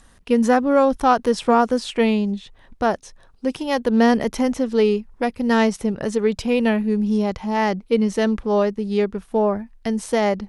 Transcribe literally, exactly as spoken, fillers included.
Genzaburo thought this rather strange, but, looking at the man attentively, recognized him as a retainer whom he had had in his employ the year before, and said,